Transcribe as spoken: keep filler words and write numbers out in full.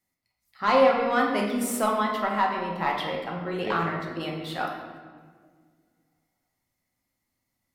Hi, everyone. Thank you so much for having me, Patrick. I'm really Thank you. honored to be in the show.